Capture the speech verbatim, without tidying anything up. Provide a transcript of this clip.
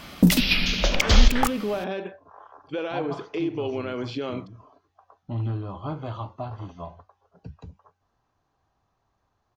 just really glad that I was able when I was young. On ne le reverra pas vivant.